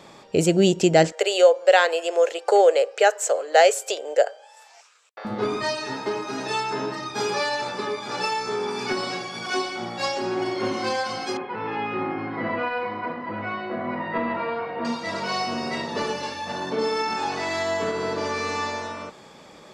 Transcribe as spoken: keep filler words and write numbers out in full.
eseguiti dal trio brani di Morricone, Piazzolla e Sting.